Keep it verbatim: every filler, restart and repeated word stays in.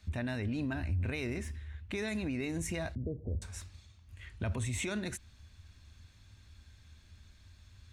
Quintana de Lima en redes, queda en evidencia dos cosas. La posición